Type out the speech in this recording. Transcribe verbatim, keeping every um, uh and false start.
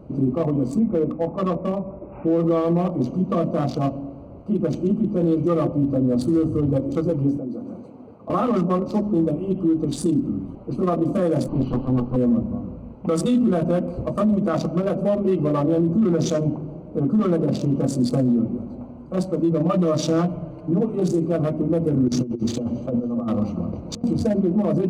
Hogy a szűkelyek akarata, forgalma és kitartása képes építeni és gyarapítani a szülőföldet és az egész nemzetet. A városban sok minden épült és szépült, és további fejlesztések vannak folyamatban. De az épületek, a felújítások mellett van még valami, ami különösen, különlegessé teszi Szentgyörgyöt. Ez pedig a magyarság jól érzékelhető megerősödése ebben a városban. Szentgyörgy ma az egyik